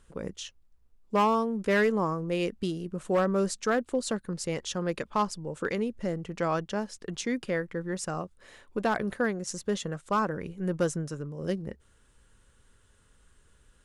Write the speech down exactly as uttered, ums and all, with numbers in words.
language. Long, very long may it be before a most dreadful circumstance shall make it possible for any pen to draw a just and true character of yourself without incurring a suspicion of flattery in the bosoms of the malignant.